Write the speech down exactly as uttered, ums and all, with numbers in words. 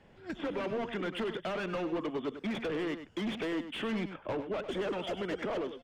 So I walked in the church, I didn't know whether it was an Easter egg, Easter egg tree or what. She had on so many colors.